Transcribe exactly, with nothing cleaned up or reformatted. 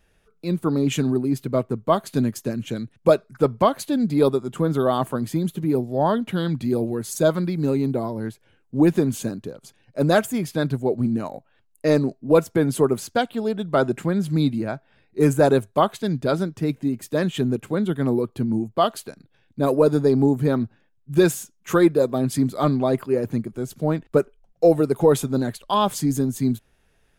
information released about the Buxton extension, but the Buxton deal that the Twins are offering seems to be a long-term deal worth seventy million dollars with incentives. And that's the extent of what we know. And what's been sort of speculated by the Twins media is that if Buxton doesn't take the extension, the Twins are going to look to move Buxton. Now, whether they move him this trade deadline seems unlikely, I think, at this point, but over the course of the next offseason seems